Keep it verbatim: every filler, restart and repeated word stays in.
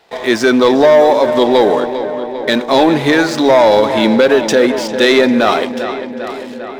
is in the law of the Lord, and on his law he meditates day and night.